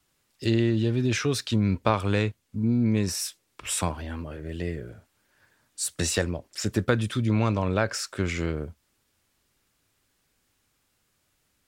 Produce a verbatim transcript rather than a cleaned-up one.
Et il y avait des choses qui me parlaient, mais s sans rien me révéler, heu, spécialement. C'était pas du tout, du moins, dans l'axe que je